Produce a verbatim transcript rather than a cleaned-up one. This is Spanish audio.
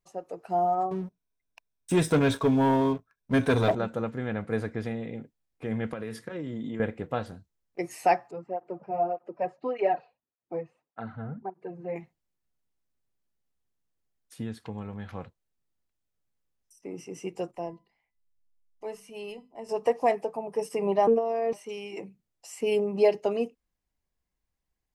sea, toca... Sí, esto no es como meter la plata a la primera empresa que, se, que me parezca y, y ver qué pasa. Exacto, o sea, toca, toca estudiar, pues, Ajá, antes de... sí, es como lo mejor. Sí, sí, sí, total. Pues sí, eso te cuento, como que estoy mirando a ver si, si invierto mi